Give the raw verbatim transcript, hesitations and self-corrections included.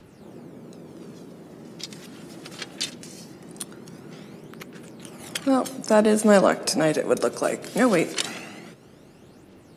Well, that is my luck tonight, it would look like. No, wait.